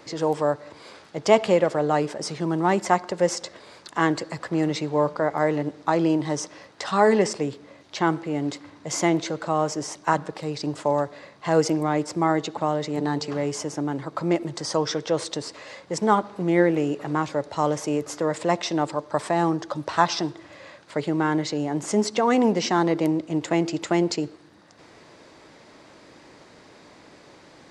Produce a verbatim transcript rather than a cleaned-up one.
Over a decade of her life as a human rights activist and a community worker, Eileen has tirelessly championed essential causes, advocating for housing rights, marriage equality and anti-racism, and her commitment to social justice is not merely a matter of policy, it's the reflection of her profound compassion for humanity. And since joining the Seanad in, in twenty twenty,